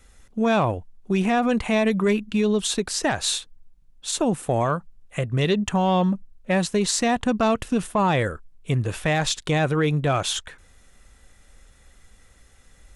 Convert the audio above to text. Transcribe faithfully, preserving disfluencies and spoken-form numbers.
"Well, we haven't had a great deal of success so far," admitted Tom, as they sat about the fire in the fast-gathering dusk.